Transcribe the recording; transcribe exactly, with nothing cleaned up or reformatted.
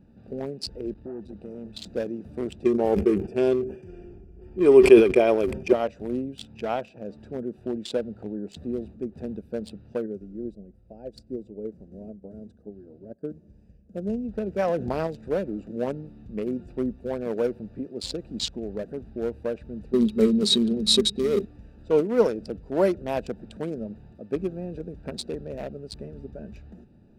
points, eight boards a game, steady, first team all Big Ten. You look at a guy like Josh Reeves. Josh has two hundred forty-seven career steals, Big Ten Defensive Player of the Year. He's only five steals away from Ron Brown's career record. And then you've got a guy like Miles Dredd, who's one made three-pointer away from Pete Lasicki's school record, four freshman threes made in the season with sixty-eight. So really, it's a great matchup between them. A big advantage I think Penn State may have in this game is the bench.